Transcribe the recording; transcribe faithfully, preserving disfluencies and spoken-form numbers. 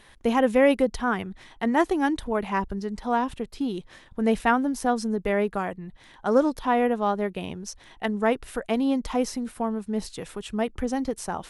They had a very good time, and nothing untoward happened until after tea, when they found themselves in the berry garden, a little tired of all their games, and ripe for any enticing form of mischief which might present itself.